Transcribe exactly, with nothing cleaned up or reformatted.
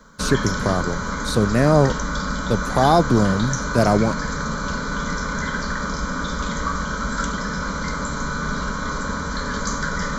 shipping problem. So now the problem that I want...